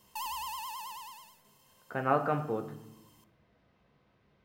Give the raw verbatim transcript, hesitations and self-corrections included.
канал Компот.